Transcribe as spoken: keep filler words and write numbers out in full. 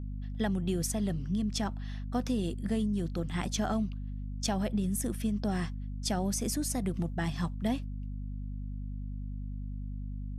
là một điều sai lầm nghiêm trọng, có thể gây nhiều tổn hại cho ông. Cháu hãy đến dự phiên tòa, cháu sẽ rút ra được một bài học đấy.